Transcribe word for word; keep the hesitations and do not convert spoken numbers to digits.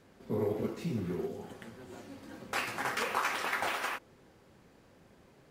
Robert Timbro.